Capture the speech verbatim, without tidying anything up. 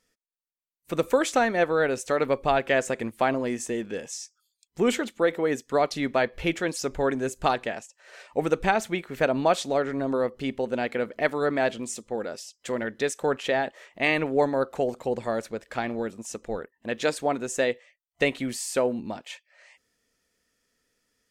For the first time ever at a start of a podcast, I can finally say this. Blue Shirts Breakaway is brought to you by patrons supporting this podcast. Over the past week, we've had a much larger number of people than I could have ever imagined support us, join our Discord chat, and warm our cold, cold hearts with kind words and support. And I just wanted to say thank you so much.